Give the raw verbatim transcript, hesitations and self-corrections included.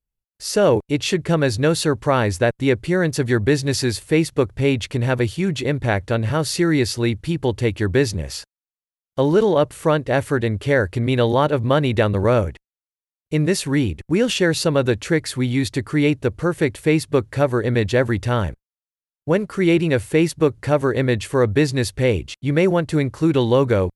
So, it should come as no surprise that the appearance of your business's Facebook page can have a huge impact on how seriously people take your business. A little upfront effort and care can mean a lot of money down the road. In this read, we'll share some of the tricks we use to create the perfect Facebook cover image every time. When creating a Facebook cover image for a business page, you may want to include a logo,